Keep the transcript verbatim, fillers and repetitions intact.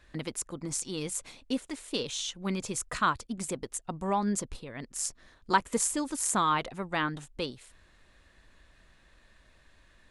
of its goodness is if the fish, when it is cut, exhibits a bronze appearance, like the silver side of a round of beef.